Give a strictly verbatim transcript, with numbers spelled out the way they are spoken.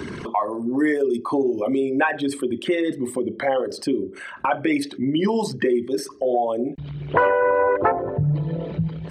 are really cool. I mean, not just for the kids, but for the parents too. I based Mules Davis on